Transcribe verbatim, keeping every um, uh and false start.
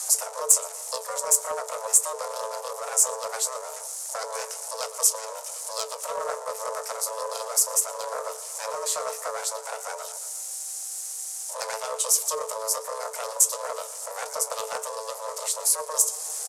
Скарбоця і кожна справа привести до мінімуму виразів неважливих. Однак, як письменник, є підтримував глибоке розуміння іноземної мови, а не лише легковажний перекладок. Намагаючись втілити музику на українській мові, варто зберігати її внутрішню сутність